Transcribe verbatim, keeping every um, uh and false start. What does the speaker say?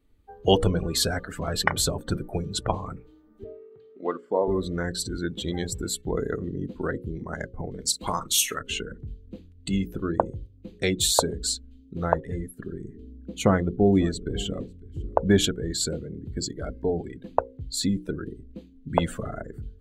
ultimately sacrificing himself to the queen's pawn. What follows next is a genius display of me breaking my opponent's pawn structure. d three, h six, knight a three, trying to bully his bishop. Bishop a seven because he got bullied. c three, b five,